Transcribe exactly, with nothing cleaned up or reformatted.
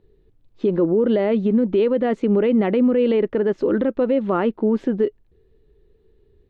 எங்க ஊர்ல இன்னும் தேவதாசி முறை நடைமுறையில இருக்கிறத சொல்றப்பவே வாய் கூசுது.